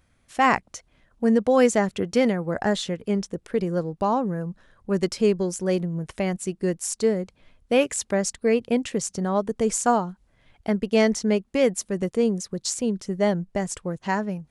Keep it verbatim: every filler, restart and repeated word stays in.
Fact, when the boys after dinner were ushered into the pretty little ballroom where the tables laden with fancy goods stood, they expressed great interest in all that they saw, and began to make bids for the things which seemed to them best worth having.